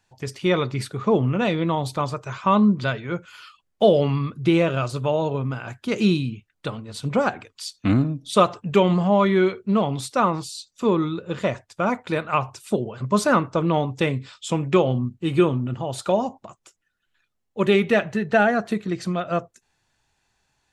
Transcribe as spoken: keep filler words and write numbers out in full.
Hela diskussionen är ju någonstans att det handlar ju om deras varumärke i Dungeons and Dragons. Mm. Så att de har ju någonstans full rätt verkligen att få en procent av någonting som de i grunden har skapat. Och det är där, det är där jag tycker liksom att